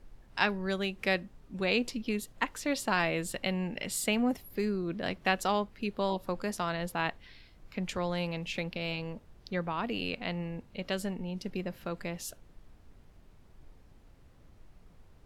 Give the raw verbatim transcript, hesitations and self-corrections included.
a really good way to use exercise, and same with food. Like that's all people focus on, is that controlling and shrinking your body, and it doesn't need to be the focus.